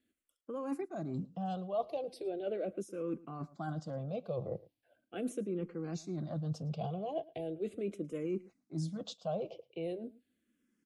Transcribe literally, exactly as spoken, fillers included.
Hello, everybody, and welcome to another episode of Planetary Makeover. I'm Sabina Qureshi in Edmonton, Canada, and with me today is Rich Teich in